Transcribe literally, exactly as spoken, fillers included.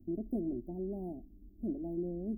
ฉันก็เก่งเหมือนกันแหละเห็นอะไรเลย